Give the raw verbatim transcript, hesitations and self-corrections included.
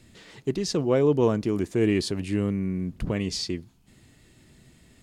It is available until the thirtieth of June twenty